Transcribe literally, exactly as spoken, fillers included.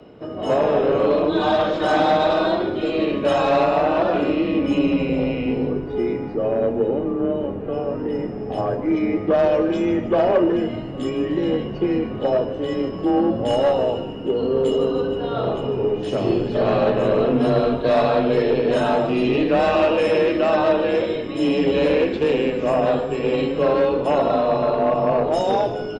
দলে দলে মিলেছে পথে ভক্ত সংসারণ কালে আজি ডালে ডালে মিলেছে পথে ভক্ত।